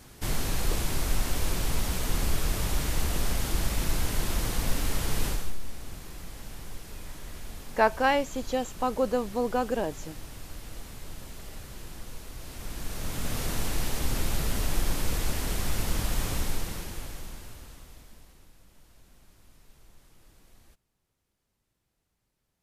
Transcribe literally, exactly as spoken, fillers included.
Какая сейчас погода в Волгограде?